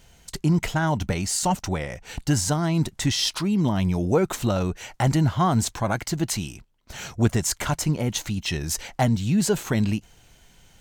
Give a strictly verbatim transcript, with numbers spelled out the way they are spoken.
in cloud-based software designed to streamline your workflow and enhance productivity. With its cutting-edge features and user-friendly